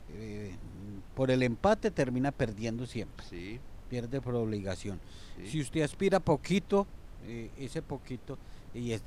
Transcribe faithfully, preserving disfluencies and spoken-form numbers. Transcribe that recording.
eh, por el empate termina perdiendo siempre. Sí. Pierde por obligación. Sí. Si usted aspira poquito, eh, ese poquito, y es